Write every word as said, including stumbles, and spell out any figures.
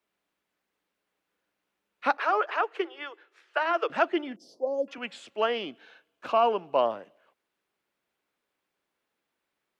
How, how, how can you fathom, how can you try to explain Columbine